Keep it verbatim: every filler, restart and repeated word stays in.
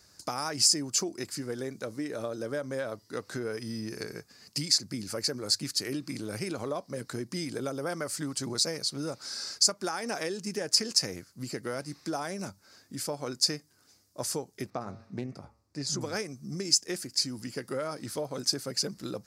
spare i C O to ekvivalenter ved at lade være med at, at køre i øh, dieselbil, for eksempel at skifte til elbil, eller helt holde op med at køre i bil, eller lade være med at flyve til U S A osv., så blegner alle de der tiltag, vi kan gøre, de blegner i forhold til at få et barn mindre. Det er suverænt mest effektive, vi kan gøre i forhold til for eksempel at